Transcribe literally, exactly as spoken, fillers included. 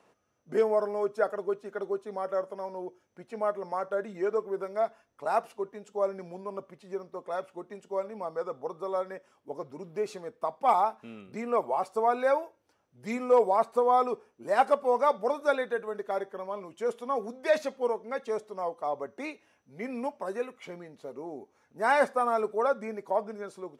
భీమవరంలో వచ్చి అక్కడికి వచ్చి ఇక్కడికి వచ్చి మాట్లాడుతున్నావు, నువ్వు పిచ్చి మాటలు మాట్లాడి ఏదో ఒక విధంగా క్లాప్స్ కొట్టించుకోవాలని, ముందున్న పిచ్చి జనంతో క్లాప్స్ కొట్టించుకోవాలని మా మీద బురదలాలని ఒక దురుద్దేశమే తప్ప దీనిలో వాస్తవాలు లేవు. దీనిలో వాస్తవాలు లేకపోగా బురదలేటటువంటి కార్యక్రమాలు నువ్వు చేస్తున్నావు, ఉద్దేశపూర్వకంగా చేస్తున్నావు. కాబట్టి నిన్ను ప్రజలు క్షమించరు. న్యాయస్థానాలు కూడా దీన్ని కాగ్నిజెన్స్లోకి